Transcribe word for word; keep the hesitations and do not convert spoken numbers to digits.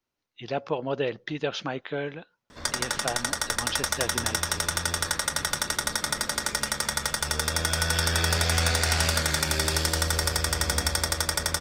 Il a pour modèle Peter Schmeichel et est fan de Manchester United.